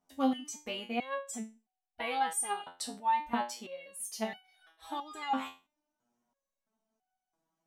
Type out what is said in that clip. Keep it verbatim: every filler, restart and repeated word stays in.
willing to be there, to bail us out, to wipe our tears, to hold our